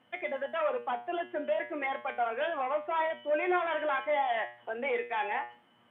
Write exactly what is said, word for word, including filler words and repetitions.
கிட்டத்தட்ட ஒரு பத்து லட்சம் பேருக்கு மேற்பட்டவர்கள் விவசாய தொழிலாளர்களாக வந்து இருக்காங்க.